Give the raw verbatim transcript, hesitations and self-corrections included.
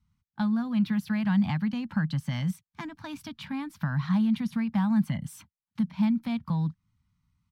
a low interest rate on everyday purchases, and a place to transfer high interest rate balances. The PenFed Gold